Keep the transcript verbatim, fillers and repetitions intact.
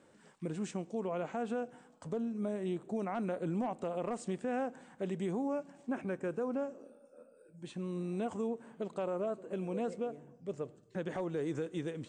ما نجموش نقولوا على حاجة قبل ما يكون عندنا المعطى الرسمي فيها اللي به هو نحن كدولة باش ناخذوا القرارات المناسبة بالضبط. بحول الله إذا إذا